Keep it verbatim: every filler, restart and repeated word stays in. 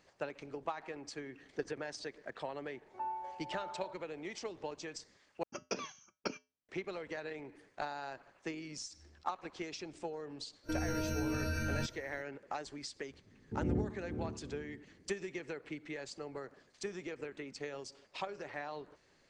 that it can go back into the domestic economy. You can't talk about a neutral budget when people are getting uh, these application forms to Irish Water and Uisce Éireann as we speak, and they're working out what to do. Do they give their P P S number? Do they give their details? How the hell